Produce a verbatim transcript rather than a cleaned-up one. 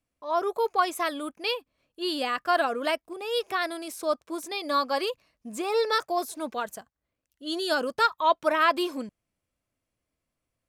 अरूको पैसा लुट्ने यी ह्याकरहरूलाई कुनै कानुनी सोधपुछ नै नगरी जेलमा कोच्नुपर्छ। यिनीहरू त अपराधी हुन्!